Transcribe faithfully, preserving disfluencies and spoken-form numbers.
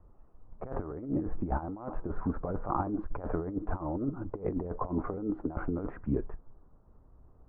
Kettering ist die Heimat des Fußballvereins Kettering Town, der in der Conference National spielt.